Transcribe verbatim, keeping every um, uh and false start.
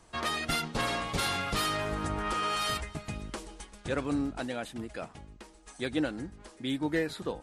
여러분 안녕하십니까? 여기는 미국의 수도